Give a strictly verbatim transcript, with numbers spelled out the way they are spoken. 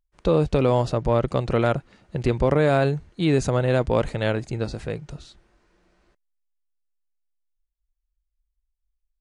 Todo esto lo vamos a poder controlar en tiempo real y de esa manera poder generar distintos efectos.